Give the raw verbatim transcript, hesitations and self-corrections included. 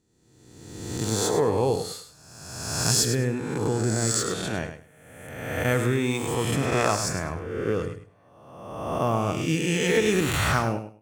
Oh, that's been GoldenEye's tonight. Every playoff now, really. Uh, you can even count